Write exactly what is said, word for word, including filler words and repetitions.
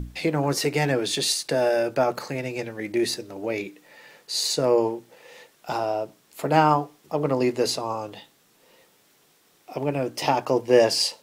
you know, once again, it was just uh, about cleaning it and reducing the weight. So uh, for now, I'm going to leave this on. I'm going to tackle this